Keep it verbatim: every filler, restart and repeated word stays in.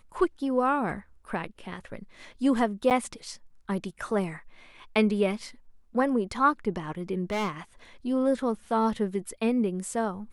quick you are," cried Catherine. "You have guessed it, I declare. And yet, when we talked about it in Bath, you little thought of its ending so.